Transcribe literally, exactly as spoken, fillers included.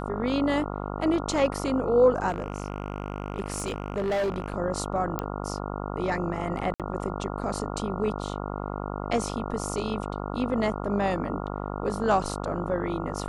Verena, and it takes in all others, except the lady correspondents, the young man added with a jocosity which, as he perceived, even at the moment, was lost on Verena's